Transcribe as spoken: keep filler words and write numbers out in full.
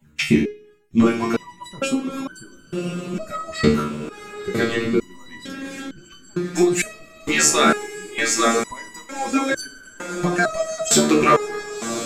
четыре, ноль, пока. Так что хватило кормушек. Как они любят говорить. В общем, не знаю, не знаю. Поэтому давайте пока, пока все добро.